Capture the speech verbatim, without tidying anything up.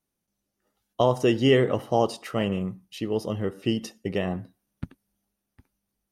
After a year of hard training, she was on her feet again.